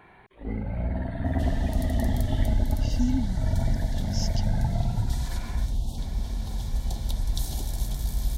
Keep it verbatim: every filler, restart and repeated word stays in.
Фильм